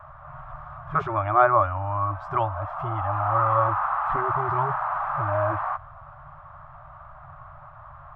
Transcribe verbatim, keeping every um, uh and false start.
Første gangen her var jo strålende, fire mål og full kontroll.